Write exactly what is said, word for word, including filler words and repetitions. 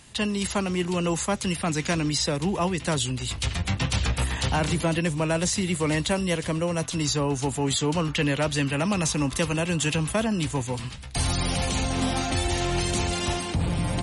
Ny fanameloana ho faty ny fanjakana misa roa ao Etazonia. Ary rivandreny avy malala sy rivo alain-trano niaraka aminao anatin'izao vaovao izao manotra ny araby izay amin'ny lalàna manasanao mitiavana ary njoatra amin'ny farany ny vaovao.